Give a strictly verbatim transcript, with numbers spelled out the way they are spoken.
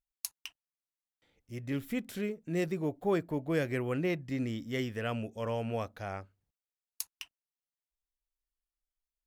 Eid al-Fitr nĩ thigũkũ ĩkũngũyagĩrwo nĩ ndini ya Ithĩramu oro mwaka.